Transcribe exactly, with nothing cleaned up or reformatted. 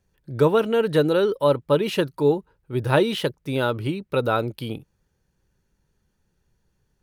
Governor general और परिषद को विधायी शक्तियाँ भी प्रदान कीं।